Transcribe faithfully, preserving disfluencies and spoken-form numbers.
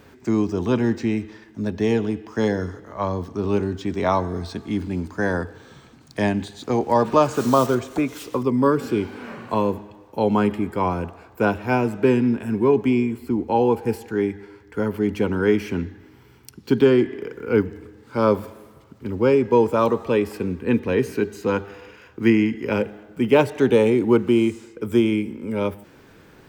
through the liturgy and the daily prayer of the liturgy, the hours and evening prayer. And so our Blessed Mother speaks of the mercy of Almighty God that has been and will be through all of history to every generation. Today, I have, in a way, both out of place and in place. It's uh, the uh, the yesterday would be the uh,